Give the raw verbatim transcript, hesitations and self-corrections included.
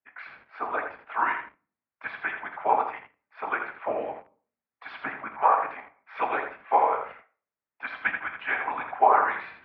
Select three. To speak with quality, select four. To speak with marketing, select five. To speak with general inquiries,